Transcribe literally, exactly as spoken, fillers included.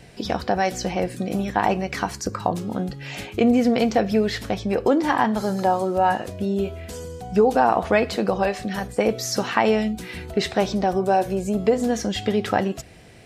wirklich auch dabei zu helfen, in ihre eigene Kraft zu kommen. Und in diesem Interview sprechen wir unter anderem darüber, wie Yoga auch Rachel geholfen hat, selbst zu heilen. Wir sprechen darüber, wie sie Business und Spiritualität